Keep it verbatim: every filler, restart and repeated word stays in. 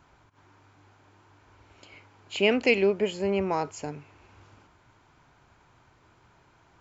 чем ты любишь заниматься